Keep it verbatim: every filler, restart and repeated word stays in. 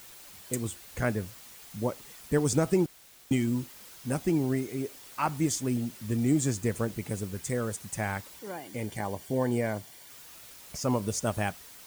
it was kind of what there was nothing new, nothing re. Obviously, the news is different because of the terrorist attack right. in California. Some of the stuff happened.